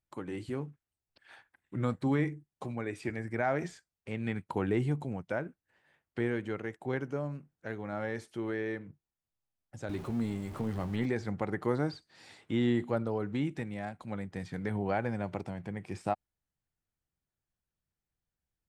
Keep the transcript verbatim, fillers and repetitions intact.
Colegio, no tuve como lesiones graves en el colegio como tal, pero yo recuerdo alguna vez tuve, salí con mi, con mi familia a hacer un par de cosas y cuando volví tenía como la intención de jugar en el apartamento en el que estaba.